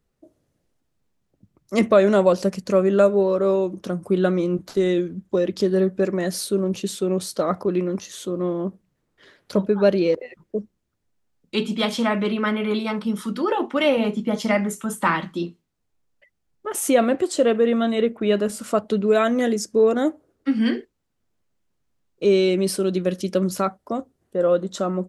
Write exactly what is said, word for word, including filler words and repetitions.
E poi una volta che trovi il lavoro, tranquillamente puoi richiedere il permesso, non ci sono ostacoli, non ci sono troppe Ok. barriere, ecco. E ti piacerebbe rimanere lì anche in futuro oppure ti piacerebbe spostarti? Ma sì, a me piacerebbe rimanere qui. Adesso ho fatto due anni a Lisbona Mhm. e mi sono divertita un sacco, però diciamo